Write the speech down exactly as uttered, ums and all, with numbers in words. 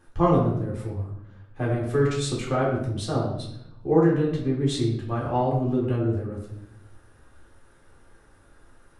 Parliament, therefore, having first subscribed it themselves, ordered it to be received by all who lived under their authority.